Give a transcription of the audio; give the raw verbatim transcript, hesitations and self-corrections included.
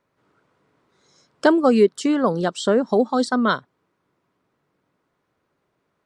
今個月豬籠入水好開心啊！